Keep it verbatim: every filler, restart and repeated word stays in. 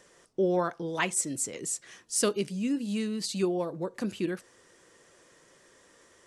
or licenses. So if you've used your work computer